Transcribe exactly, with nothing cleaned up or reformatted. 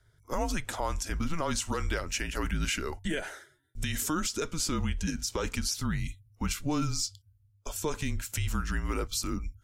I don't want to say content, but there's been a nice rundown change how we do the show. Yeah. The first episode we did, Spy Kids three, which was a fucking fever dream of an episode.